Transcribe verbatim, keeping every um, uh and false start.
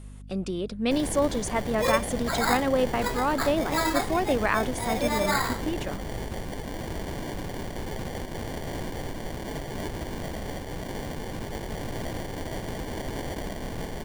Indeed, many soldiers had the audacity to run away by broad daylight before they were out of sight of Lorne Cathedral.